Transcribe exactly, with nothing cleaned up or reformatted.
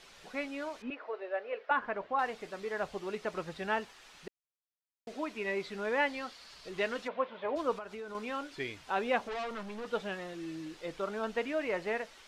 Eugenio, hijo de Daniel Pájaro Juárez, que también era futbolista profesional de Jujuy, tiene diecinueve años. El de anoche fue su segundo partido en Unión. Sí. Había jugado unos minutos en el, el torneo anterior y ayer